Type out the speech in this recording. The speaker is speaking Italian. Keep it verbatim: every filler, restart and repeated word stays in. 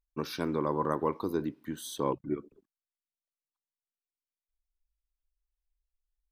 Conoscendola vorrà qualcosa di più sobrio.